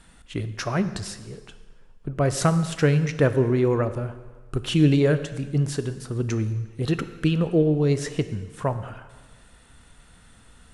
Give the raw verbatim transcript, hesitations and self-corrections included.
She had tried to see it, but by some strange devilry or other, peculiar to the incidents of a dream, it had been always hidden from her.